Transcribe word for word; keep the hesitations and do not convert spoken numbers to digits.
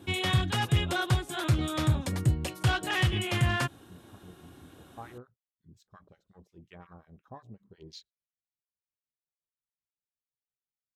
Fire is complex, mostly gamma and cosmic rays.